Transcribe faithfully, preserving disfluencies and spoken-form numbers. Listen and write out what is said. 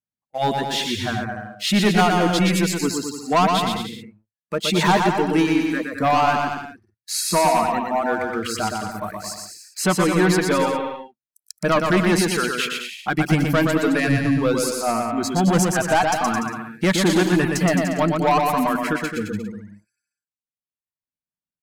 all that she had. She did not know Jesus was watching, but she had to believe that God saw and honored her sacrifice. Several years ago, at our previous church, I became friends with a man who was, uh, who was homeless at that time. He actually lived in a tent one block from our church building.